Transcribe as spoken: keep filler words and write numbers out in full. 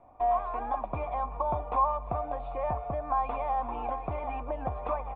And I'm getting phone calls from the chefs in Miami. The city been destroyed.